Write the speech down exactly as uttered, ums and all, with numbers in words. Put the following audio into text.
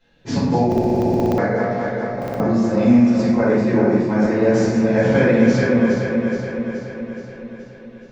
São pouco duzentos e quarenta e oito, mas ele é assim, é referência.